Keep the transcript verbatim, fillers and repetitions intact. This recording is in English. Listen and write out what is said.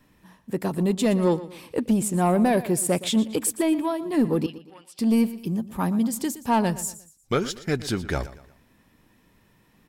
The Governor-General, a Peace in Our Americas section, explained why nobody wants to live in the Prime Minister's palace. Most heads of government